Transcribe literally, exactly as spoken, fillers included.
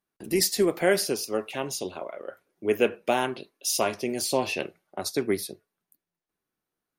These two appearances were cancelled, however, with the band citing exhaustion as the reason.